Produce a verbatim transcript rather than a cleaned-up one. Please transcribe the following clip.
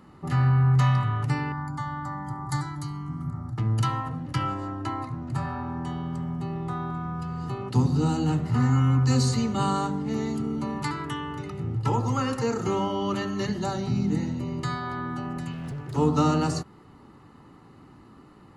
Toda la gente es imagen, todo el terror en el aire, todas las